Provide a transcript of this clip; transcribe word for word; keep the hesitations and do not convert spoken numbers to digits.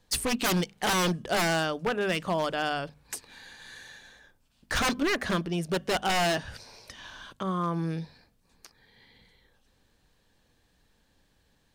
freaking um uh what are they called uh com- not companies but the uh um